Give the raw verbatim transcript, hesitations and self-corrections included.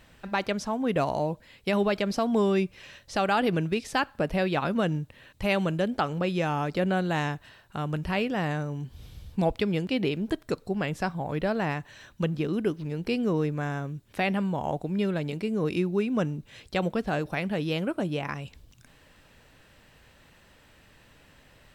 ba trăm sáu mươi độ, Yahoo ba trăm sáu mươi. Sau đó thì mình viết sách và theo dõi mình, theo mình đến tận bây giờ. Cho nên là uh, mình thấy là một trong những cái điểm tích cực của mạng xã hội đó là mình giữ được những cái người mà fan hâm mộ cũng như là những cái người yêu quý mình trong một cái thời khoảng thời gian rất là dài.